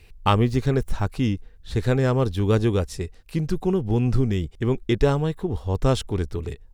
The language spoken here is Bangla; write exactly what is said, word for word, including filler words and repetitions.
আমি যেখানে থাকি সেখানে আমার যোগাযোগ আছে, কিন্তু কোনও বন্ধু নেই এবং এটা আমায় খুব হতাশ করে তোলে।